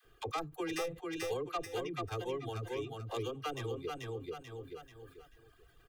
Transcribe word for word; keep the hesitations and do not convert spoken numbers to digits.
প্ৰকাশ কৰিলে কৰিলে গড়কাপ্তানি বিভাগৰ মন্ত্ৰী অজন্তা নেওগীয়া।